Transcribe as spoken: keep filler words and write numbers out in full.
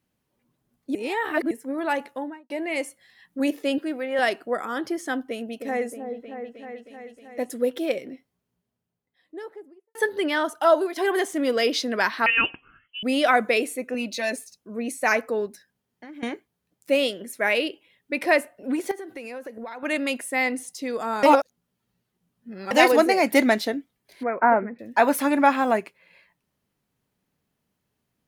Yeah, we were like, oh my goodness, we think we really like we're onto something because that's wicked. No, because we said something else. Oh, we were talking about the simulation, about how we are basically just recycled mm-hmm. things, right? Because we said something. It was like, why would it make sense to um oh, there's one thing it. I did mention. What, what um mention? I was talking about how like